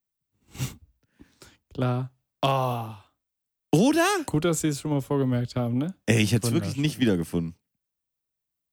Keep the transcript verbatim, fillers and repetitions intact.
Klar. Oh. Oder? Gut, dass Sie es schon mal vorgemerkt haben, ne? Ey, ich hätte es wirklich nicht wiedergefunden.